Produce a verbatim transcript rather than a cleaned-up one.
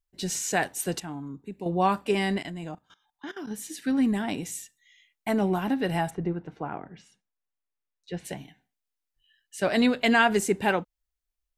It just sets the tone. People walk in and they go, wow, this is really nice. And a lot of it has to do with the flowers. Just saying. So anyway, and obviously Petal